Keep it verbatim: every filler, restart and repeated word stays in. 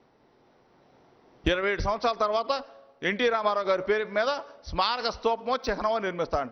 ఎనభై ఏడు సంవత్సరాల తర్వాత ఎన్టీ రామారావు గారి పేరు మీద స్మారక స్తూపమో చిహ్నమో నిర్మిస్తా